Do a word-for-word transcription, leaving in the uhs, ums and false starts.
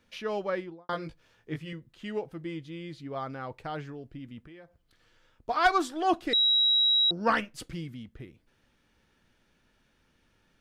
sure where you land. If you queue up for B Gs, you are now casual PvPer. But I was looking at ranked PvP.